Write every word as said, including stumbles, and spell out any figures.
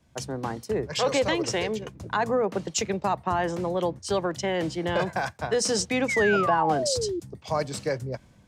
That's been mine, too. Actually, okay, thanks, Sam. I grew up with the chicken pot pies and the little silver tins, you know? This is beautifully balanced. The pie just gave me a